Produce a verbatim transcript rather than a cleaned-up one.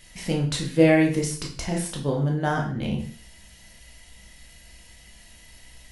Anything to vary this detestable monotony.